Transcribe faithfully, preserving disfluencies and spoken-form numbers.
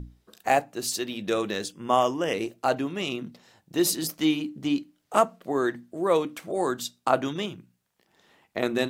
at the city known as Ma'ale Adumim. This is the, the upward road towards Adumim. And then